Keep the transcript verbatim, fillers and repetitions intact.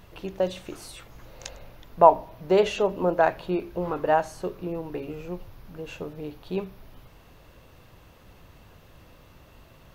Aqui tá difícil. Bom, deixa eu mandar aqui um abraço e um beijo. Deixa eu ver aqui.